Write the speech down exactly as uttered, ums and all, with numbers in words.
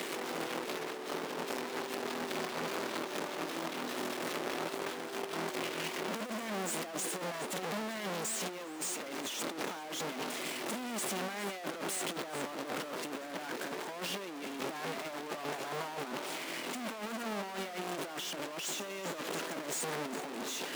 Ministarstvima trgovine emisije u središtu pažnje. trinaesti maj je Evropski dan borbe protiv raka kože ili dan euromelanoma. Tim povodom moja i vaša gošća je doktorka Vesna Vuković.